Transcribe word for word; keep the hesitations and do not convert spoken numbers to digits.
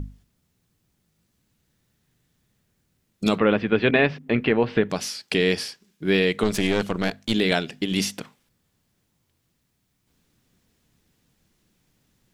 No, pero la situación es en que vos sepas que es de conseguido de forma ilegal, ilícito.